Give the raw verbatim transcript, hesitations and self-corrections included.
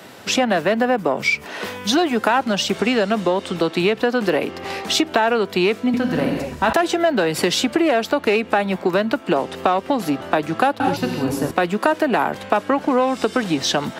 janë e vendeve bosh. Çdo gjykatë në Shqipëri dhe në botë do t'i jepte të drejtë. Shqiptarët do t'i jepnin të drejtë. Ata që mendojnë se Shqipëria është okay pa një kuvend të plot, pa opozitë, pa gjykatë kushtetuese, pa gjykatë të lartë, pa prokuror të përgjithshëm,